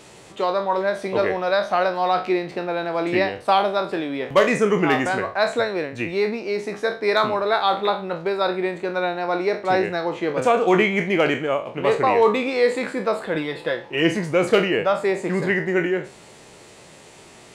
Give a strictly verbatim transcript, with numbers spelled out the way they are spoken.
चौदह मॉडल है, single okay. Owner है, साढ़े नौ लाख की रेंज के अंदर रहने वाली है, साठ हजार चली हुई है, बड़ी सनरूफ मिलेगी इसमें, एस लाइन वेरिएंट। ये भी ए सिक्स है, तेरह मॉडल है, आठ लाख नब्बे हजार की रेंज के अंदर रहने वाली है, प्राइस नेगोशिएबल। अच्छा, ओडी की कितनी गाड़ी अपने पास खड़ी है? ओडी की ए सिक्स की दस खड़ी है इस टाइम, ए सिक्स दस खड़ी है, दस ए सिक्स। क्यू थ्री कितनी खड़ी है?